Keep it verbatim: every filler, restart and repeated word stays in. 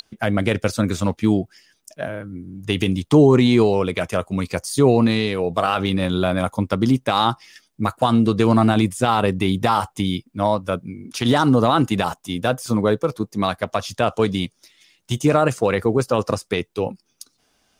hai magari persone che sono più eh, dei venditori o legati alla comunicazione o bravi nel, nella contabilità, ma quando devono analizzare dei dati, no, da, ce li hanno davanti i dati, i dati sono uguali per tutti, ma la capacità poi di, di tirare fuori, ecco questo è l'altro aspetto.